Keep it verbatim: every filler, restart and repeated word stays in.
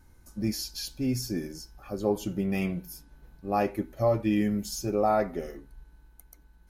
This species has also been named Lycopodium selago.